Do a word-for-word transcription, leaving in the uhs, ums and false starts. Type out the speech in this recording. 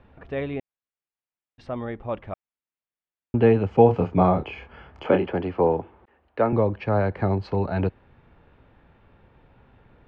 Daily Summary Podcast. Monday, the fourth of March, twenty twenty-four. Gungog Chaya Council and